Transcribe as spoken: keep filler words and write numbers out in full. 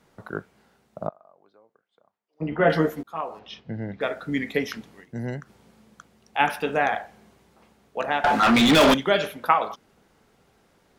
uh, was over. So when you graduate from college, mm-hmm. you got a communication degree. Mm-hmm. After that, what happened? I mean, you know, when you graduate from college,